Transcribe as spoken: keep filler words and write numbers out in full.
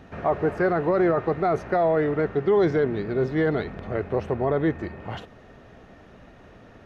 Ako je cena goriva kod nas kao i u nekoj drugoj zemlji, razvijenoj, to je to što mora biti.